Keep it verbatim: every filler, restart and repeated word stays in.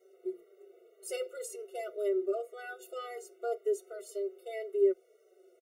same person can't win both lounge flies, but this person can be a